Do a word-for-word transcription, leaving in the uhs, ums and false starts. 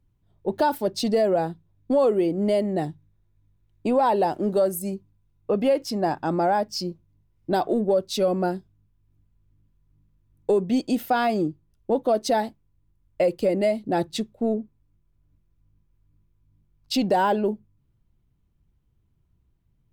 Okafor Chidera, Nworie Nnenna, Iweala Ngozi, Obiechina Amarachi na Ugwo Chioma, Obi Ifeanyi, Nwokocha Ekene na Chukwu Chidalụ.